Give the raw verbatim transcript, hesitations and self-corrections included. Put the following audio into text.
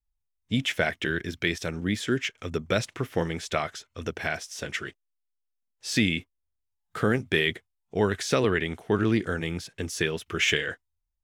Each factor is based on research of the best performing stocks of the past century. C. Current big or accelerating quarterly earnings and sales per share.